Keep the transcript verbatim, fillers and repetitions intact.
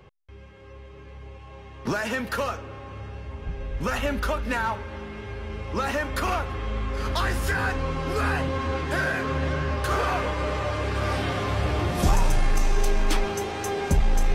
Let him cook. Let him cook now. Let him cook. I said let him cook.